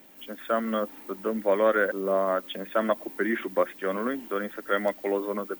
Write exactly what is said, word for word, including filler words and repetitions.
ce înseamnă să dăm valoare la ce înseamnă acoperișul bastionului. Dorim să creăm acolo o zonă de